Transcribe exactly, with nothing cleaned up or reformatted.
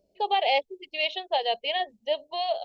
कई बार ऐसी सिचुएशंस आ जाती है ना, जब